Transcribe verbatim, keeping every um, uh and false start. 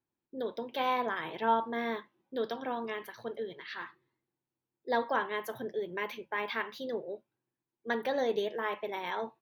หนูต้องแก้หลายรอบมาก หนูต้องรองานจากคนอื่นน่ะค่ะ แล้วกว่างานจากคนอื่นมาถึงปลายทางที่หนู มันก็เลย deadline ไปแล้ว